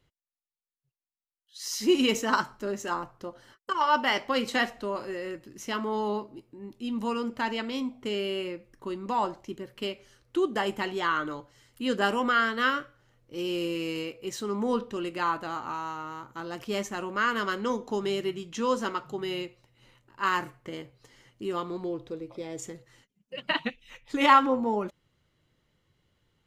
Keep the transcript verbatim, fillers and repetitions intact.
Sì, esatto, esatto. No, vabbè, poi certo eh, siamo involontariamente coinvolti perché tu da italiano, io da romana e, e sono molto legata a- alla Chiesa romana, ma non come religiosa, ma come arte. Io amo molto le chiese, le amo molto.